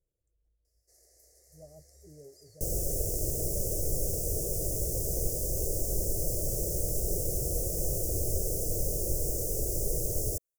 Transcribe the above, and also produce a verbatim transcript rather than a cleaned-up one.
Last eel is